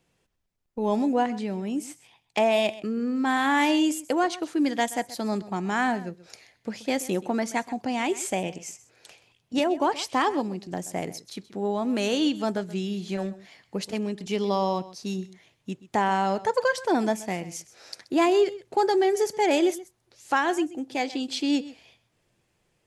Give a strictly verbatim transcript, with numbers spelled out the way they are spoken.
Eu amo Guardiões, é mas eu acho que eu fui me decepcionando com a Marvel, porque, assim, eu comecei a acompanhar as séries. E eu gostava muito das séries, tipo, eu amei WandaVision, gostei muito de Loki e tal. Eu tava gostando das séries. E aí, quando eu menos esperei, eles fazem com que a gente